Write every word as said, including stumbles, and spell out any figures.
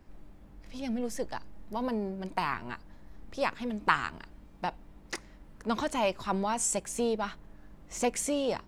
พี่ยังไม่รู้สึกอะว่ามันมันต่างอะพี่อยากให้มันต่างอะแบบน้องเข้าใจความว่าเซ็กซี่ปะเซ็กซี่อะ